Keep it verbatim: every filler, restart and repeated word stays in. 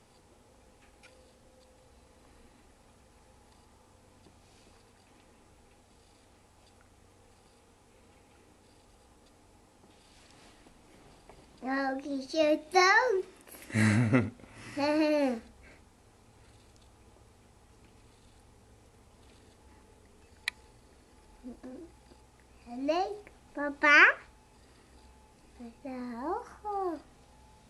Nou, is je dood? Nee, papa? Dat is heel goed.